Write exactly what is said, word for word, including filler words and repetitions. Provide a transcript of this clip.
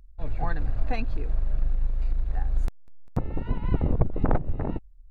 oh, sure. ornament. Thank you.